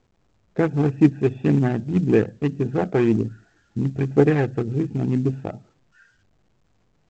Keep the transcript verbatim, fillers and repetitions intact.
Как гласит Священная Библия, эти заповеди не претворяются в жизнь на небесах.